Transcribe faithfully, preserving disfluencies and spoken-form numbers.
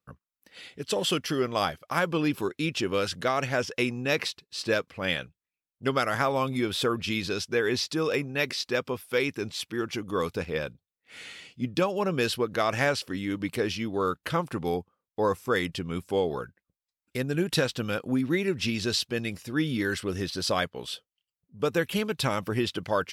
It's also true in life. I believe for each of us, God has a next step plan. No matter how long you have served Jesus, there is still a next step of faith and spiritual growth ahead. You don't want to miss what God has for you because you were comfortable or afraid to move forward. In the New Testament, we read of Jesus spending three years with his disciples. But there came a time for his departure.